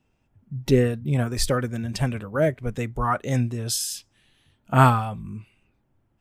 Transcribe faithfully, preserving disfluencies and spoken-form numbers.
did, you know, they started the Nintendo Direct, but they brought in this, um,